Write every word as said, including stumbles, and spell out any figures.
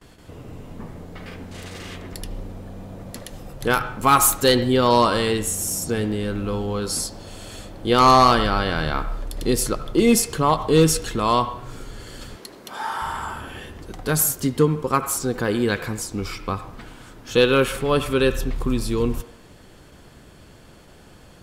Ja, was denn hier ist denn hier los? Ja, ja, ja, ja. Ist klar, ist klar, ist klar. Das ist die dumm bratzende K I, da kannst du nicht sparen. Stellt euch vor, ich würde jetzt mit Kollision